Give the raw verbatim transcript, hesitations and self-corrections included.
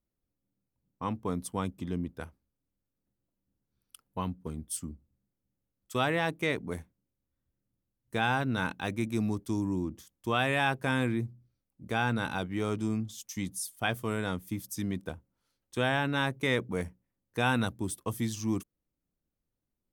one point one kilometer, one point two. Tụgharịa aka ekpe gaa na Agege Motor Road. Tụgharịa aka nri gaa na Abiodun Street, five hundred fifty meters. Tụgharịa n'aka ekpe gaa na Post Office Road,